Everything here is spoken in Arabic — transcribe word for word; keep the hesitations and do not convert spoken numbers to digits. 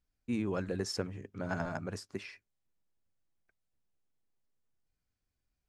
إيه ولا لسه مش ما مارستش؟